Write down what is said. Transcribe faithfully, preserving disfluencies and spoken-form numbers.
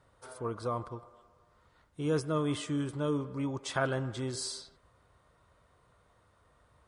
for example. He has no issues, no real challenges.